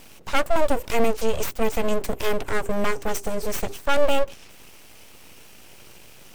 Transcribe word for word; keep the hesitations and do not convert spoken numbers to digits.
Department of Energy is threatening to end all Northwestern's research funding